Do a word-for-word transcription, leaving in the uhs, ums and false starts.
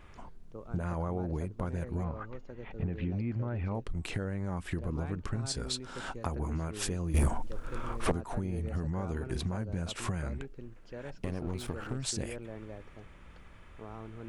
Now I will wait by that rock, and if you need my help in carrying off your beloved princess, I will not fail you. For the queen, her mother, is my best friend, and it was for her sake